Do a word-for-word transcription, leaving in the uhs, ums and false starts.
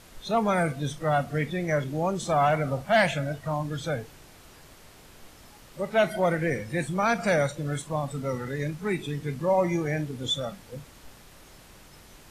Someone has described preaching as one side of a passionate conversation. But that's what it is. It's my task and responsibility in preaching to draw you into the subject